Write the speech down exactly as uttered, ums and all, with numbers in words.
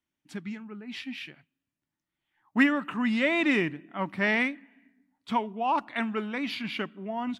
to be in relationship. We were created, okay, to walk in relationship one